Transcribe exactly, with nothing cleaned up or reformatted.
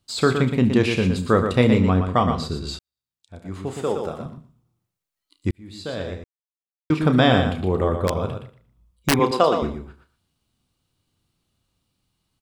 certain conditions for obtaining my promises. Have you fulfilled them? If you say, "You command, Lord our God," he will tell you,